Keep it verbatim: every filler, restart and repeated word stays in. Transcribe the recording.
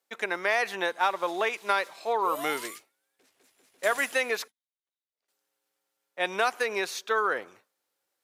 You can imagine it out of a late-night horror movie. Everything is and nothing is stirring.